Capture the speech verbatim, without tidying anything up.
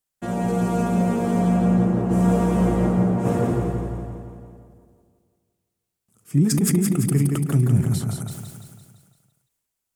Φίλες και φίλοι του Φίλου, καλημέρα σας.